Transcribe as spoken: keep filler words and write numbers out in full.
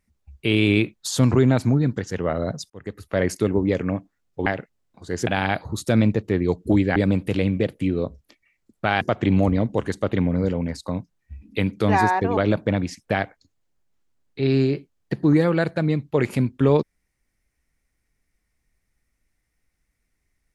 Eh, son ruinas muy bien preservadas, porque pues para esto el gobierno, o sea, será justamente, te digo, cuida, obviamente le ha invertido para patrimonio, porque es patrimonio de la UNESCO, entonces te digo, Claro. vale la pena visitar. Eh, te pudiera hablar también, por ejemplo,